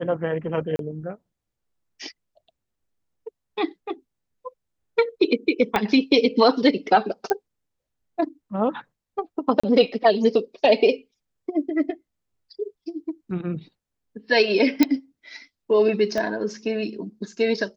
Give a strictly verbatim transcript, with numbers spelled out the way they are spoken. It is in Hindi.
बिना पैर के साथ ले लूंगा। यार ये बहुत बेकार हाँ। बहुत बेकार जोक था ये। हम्म, सही है। वो भी बेचारा, उसके भी उसके भी सब